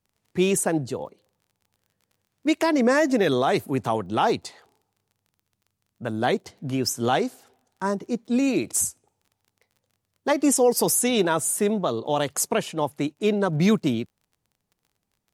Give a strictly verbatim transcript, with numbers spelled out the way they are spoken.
peace and joy. We can't imagine a life without light. The light gives life and it leads. Light is also seen as symbol or expression of the inner beauty.